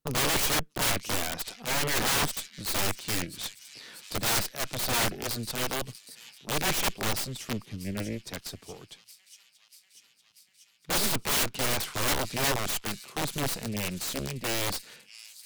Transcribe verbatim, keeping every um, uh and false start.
Leadership Podcast. I'm your host, Zach Hughes. Today's episode is entitled Leadership Lessons from Community Tech Support. This is a podcast for all of you who spent Christmas and the ensuing days